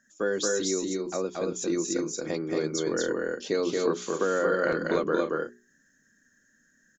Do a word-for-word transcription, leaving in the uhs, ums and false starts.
Fur seals, elephant seals, and penguins were killed for fur and blubber.